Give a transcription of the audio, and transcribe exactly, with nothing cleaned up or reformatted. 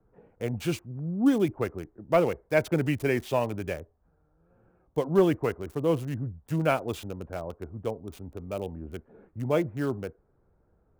And just really quickly, by the way, that's going to be today's song of the day. But really quickly, for those of you who do not listen to Metallica, who don't listen to metal music, you might hear